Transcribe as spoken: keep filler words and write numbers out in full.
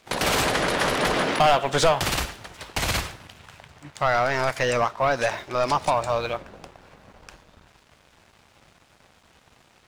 Vale, por pesado. Para venga, es que llevas cohetes. Lo demás para vosotros.